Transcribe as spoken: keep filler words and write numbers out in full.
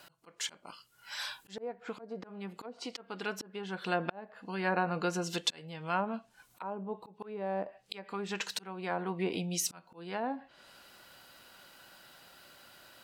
potrzebach. Że jak przychodzi do mnie w gości, to po drodze bierze chlebek, bo ja rano go zazwyczaj nie mam, albo kupuje jakąś rzecz, którą ja lubię i mi smakuje.